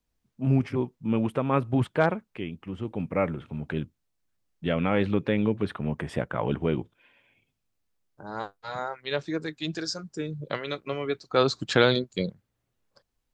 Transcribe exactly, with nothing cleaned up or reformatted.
mucho, me gusta más buscar que incluso comprarlos, como que ya una vez lo tengo, pues como que se acabó el juego. Ah, ah, mira, fíjate qué interesante. A mí no, no me había tocado escuchar a alguien que,